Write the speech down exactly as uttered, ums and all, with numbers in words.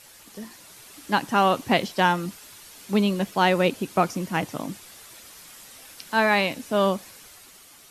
Noctowl Petchdam winning the flyweight kickboxing title. All right, so